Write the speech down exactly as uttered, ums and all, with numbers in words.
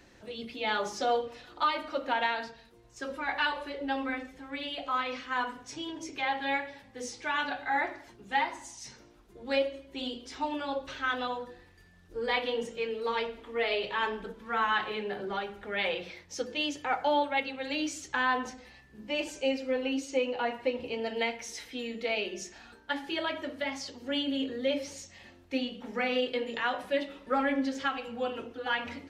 E P L, so I've cut that out. So for outfit number three, I have teamed together the Strata Earth vest with the tonal panel leggings in light grey and the bra in light grey. So these are already released, and this is releasing, I think, in the next few days. I feel like the vest really lifts the grey in the outfit rather than just having one blank